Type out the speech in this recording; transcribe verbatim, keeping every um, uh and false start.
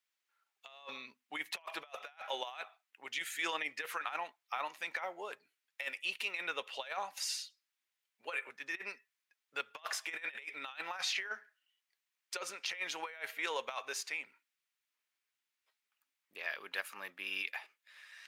Um, we've talked about that a lot. Would you feel any different? I don't. I don't think I would. And eking into the playoffs, what didn't the Bucks get in at eight and nine last year? Doesn't change the way I feel about this team. Yeah, it would definitely be.